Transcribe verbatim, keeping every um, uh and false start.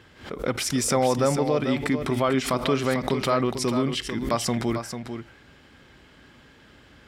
a perseguição ao Dumbledore e que por vários fatores vai encontrar outros alunos que passam por